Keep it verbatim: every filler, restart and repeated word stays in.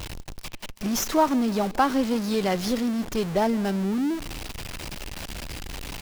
L'histoire n'ayant pas réveillé la virilité d'Al-Mamoun,